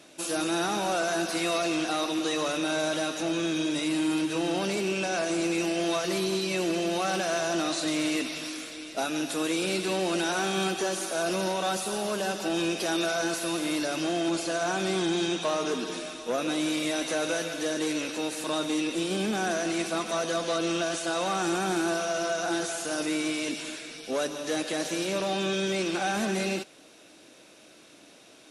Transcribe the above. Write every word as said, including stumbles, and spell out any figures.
السماوات والأرض وما لكم من دون الله من ولي ولا نصير أم تريدون أن تسألوا رسولكم كما سئل موسى من قبل ومن يتبدل الكفر بالإيمان فقد ضل سواء السبيل ود كثير من أهل